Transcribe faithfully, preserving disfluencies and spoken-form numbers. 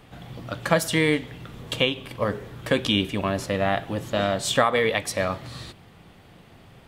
a custard cake or cookie, if you want to say that, with a strawberry exhale.